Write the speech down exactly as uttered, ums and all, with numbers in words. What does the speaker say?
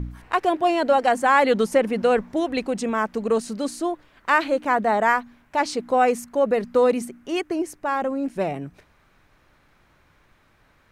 A campanha do agasalho do servidor público de Mato Grosso do Sul arrecadará cachecóis, cobertores, itens para o inverno.